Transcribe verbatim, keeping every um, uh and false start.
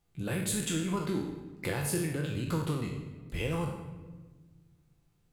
Light switch వెయ్యవద్దు. Gas cylinder leak అవుతోంది. పేలాన్.